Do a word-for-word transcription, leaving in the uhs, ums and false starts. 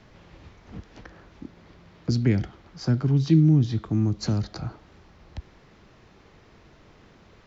сбер загрузи музыку моцарта